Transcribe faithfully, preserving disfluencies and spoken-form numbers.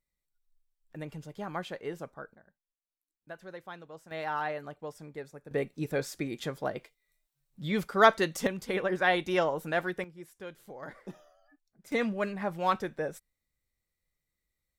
And then Kim's like, yeah, Marcia is a partner. That's where they find the Wilson A I, and like Wilson gives like the big ethos speech of like, you've corrupted Tim Taylor's ideals and everything he stood for. Tim wouldn't have wanted this.